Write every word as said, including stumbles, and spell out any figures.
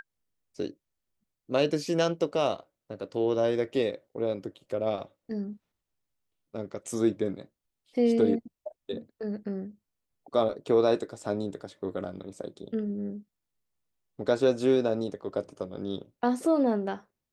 そう、毎年なんとか、なんか東大だけ、俺らの時から、うん。なんか続いてんねん。一人へえ。で。うんうん。他、兄弟とかさんにんとかしか受からんのに最近。うんうん。昔は十何人とか受かってたのに、あ、そうなんだ。